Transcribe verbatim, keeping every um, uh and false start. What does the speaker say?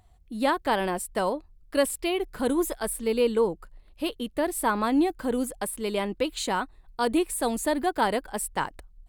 या कारणास्तव क्रस्टेड खरुज असलेले लोक हे इतर सामान्य खरुज असलेल्यांपेक्षा अधिक संसर्गकारक असतात.